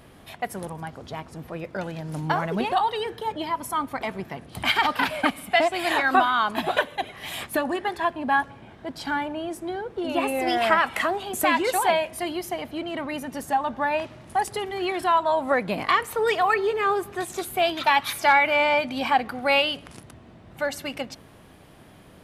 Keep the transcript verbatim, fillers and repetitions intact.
That's a little Michael Jackson for you early in the morning. Oh, yeah. The older you get, you have a song for everything. Okay, especially when you're a mom. So we've been talking about the Chinese New Year. Yes, we have. Kung Hei so you say, So you say if you need a reason to celebrate, let's do New Year's all over again. Absolutely. Or, you know, let's just say you got started, you had a great first week of